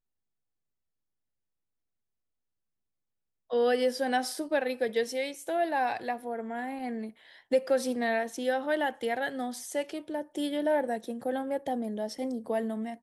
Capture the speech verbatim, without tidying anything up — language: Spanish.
Oye, suena súper rico. Yo sí he visto la, la forma en- de cocinar así bajo de la tierra. No sé qué platillo, la verdad, aquí en Colombia también lo hacen igual, no me